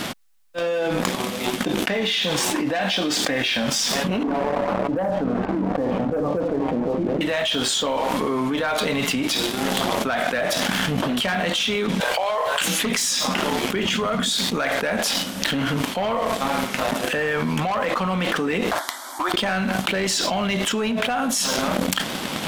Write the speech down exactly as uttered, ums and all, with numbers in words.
Uh, the patients, edentulous patients, hmm? edentulous, so uh, without any teeth, like that, mm-hmm. can achieve or fix bridge works like that, mm-hmm. or uh, more economically, we can place only two implants